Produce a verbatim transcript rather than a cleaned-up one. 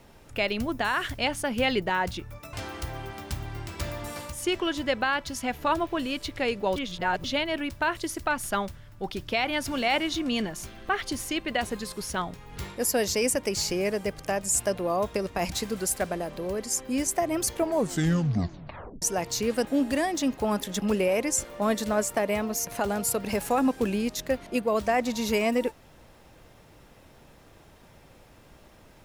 querem mudar essa realidade. Ciclo de debates, reforma política, igualdade de gênero e participação. O que querem as mulheres de Minas? Participe dessa discussão. Eu sou a Geisa Teixeira, deputada estadual pelo Partido dos Trabalhadores, e estaremos promovendo legislativa um grande encontro de mulheres, onde nós estaremos falando sobre reforma política, igualdade de gênero